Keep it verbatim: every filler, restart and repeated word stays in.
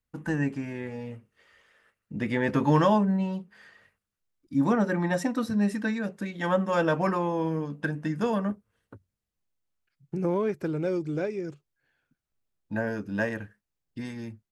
de que, de que me tocó un ovni. Y bueno, terminé así, entonces necesito ayuda. Estoy llamando al Apolo treinta y dos, ¿no? No, esta es la nave Outlier. Nave Outlier. ¿Qué?